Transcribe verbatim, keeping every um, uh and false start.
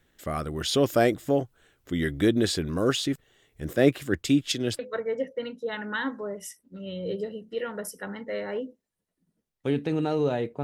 Father, we're so thankful for your goodness and mercy, and thank you for teaching us. Porque ellos tienen que animar, pues, ellos inspiran básicamente ahí. Pues yo tengo una duda ahí.